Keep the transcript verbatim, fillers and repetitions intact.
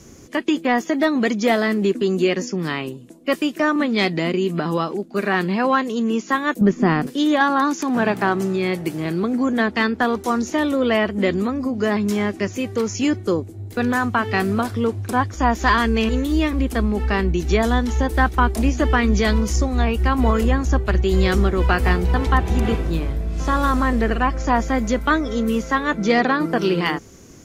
Ketika sedang berjalan di pinggir sungai, ketika menyadari bahwa ukuran hewan ini sangat besar, ia langsung merekamnya dengan menggunakan telepon seluler dan menggugahnya ke situs YouTube. Penampakan makhluk raksasa aneh ini yang ditemukan di jalan setapak di sepanjang Sungai Kamo yang sepertinya merupakan tempat hidupnya. Salamander raksasa Jepang ini sangat jarang terlihat.